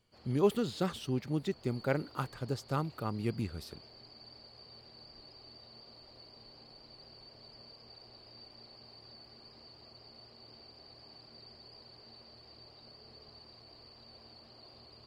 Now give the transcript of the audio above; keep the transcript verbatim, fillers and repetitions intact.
مےٚ اوس نہٕ زانٛہہ سوٗنٛچمت ز تم کرن اتھ حدس تام کامیٲبی حٲصل۔